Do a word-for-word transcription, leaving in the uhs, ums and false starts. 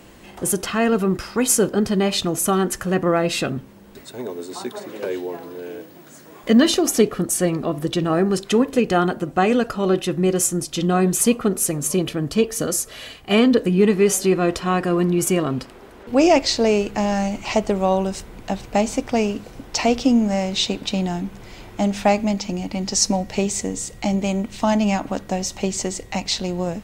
is a tale of impressive international science collaboration. So hang on, there's a sixty K one there. Initial sequencing of the genome was jointly done at the Baylor College of Medicine's Genome Sequencing Centre in Texas and at the University of Otago in New Zealand. We actually uh, had the role of, of basically taking the sheep genome and fragmenting it into small pieces and then finding out what those pieces actually were.